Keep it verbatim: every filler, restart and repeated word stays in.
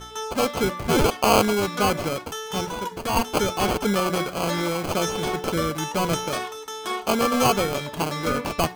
Purchase per annual budget and substantial estimated annual Social Security benefits, and any other income we expect